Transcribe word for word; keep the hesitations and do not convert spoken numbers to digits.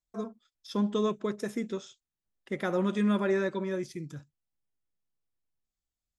son todos puestecitos que cada uno tiene una variedad de comida distinta.